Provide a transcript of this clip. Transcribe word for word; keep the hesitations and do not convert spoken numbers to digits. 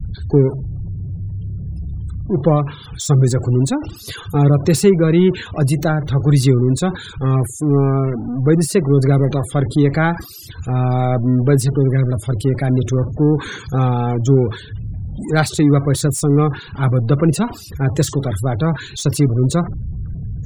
को उपसंयोजक हुनुहुन्छ र त्यसै गरी अजिता ठकुरीजी हुनुहुन्छ वैदेशिक रोजगारबाट फर्किएका वैदेशिक रोजगारबाट फर्किएका नेटवर्कको जो राष्ट्रिय युवा परिषदसँग आबद्ध पनि छ त्यसको तर्फबाट सचिव हुनुहुन्छ।